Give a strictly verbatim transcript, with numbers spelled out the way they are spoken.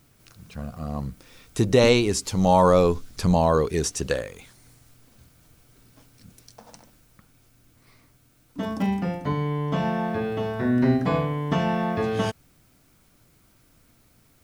I'm trying to, um, today is tomorrow. Tomorrow is today.